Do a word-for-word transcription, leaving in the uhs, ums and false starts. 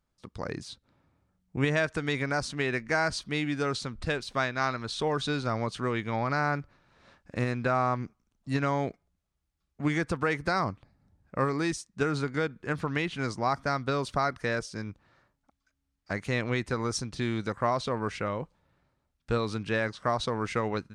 the plays. We have to make an estimated guess. Maybe there's some tips by anonymous sources on what's really going on. And, um, you know, we get to break it down. Or at least there's a good information as Locked On Bills podcast. And I can't wait to listen to the crossover show, Bills and Jags crossover show with